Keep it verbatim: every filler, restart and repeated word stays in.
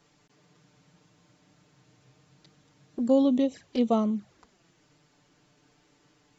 Голубев Иван.